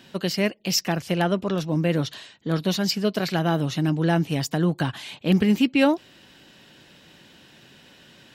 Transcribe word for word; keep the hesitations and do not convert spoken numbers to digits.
que ser excarcelado por los bomberos. Los dos han sido trasladados en ambulancia hasta Luca. En principio...